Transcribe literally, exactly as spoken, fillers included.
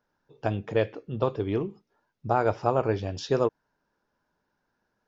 Tancred d'Hauteville va agafar la regència del